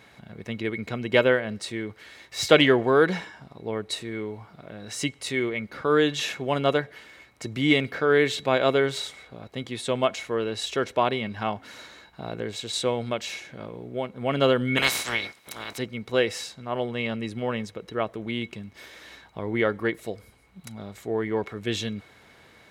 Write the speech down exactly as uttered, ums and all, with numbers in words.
Uh, we thank you that we can come together and to study your word, uh, Lord, to uh, seek to encourage one another, to be encouraged by others. Uh, thank you so much for this church body and how uh, there's just so much uh, one, one another ministry uh, taking place, not only on these mornings, but throughout the week. And uh, we are grateful uh, for your provision